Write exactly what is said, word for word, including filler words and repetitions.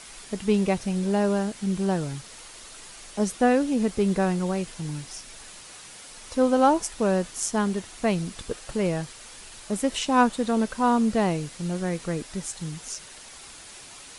had been getting lower and lower, as though he had been going away from us, till the last words sounded faint but clear, as if shouted on a calm day from a very great distance.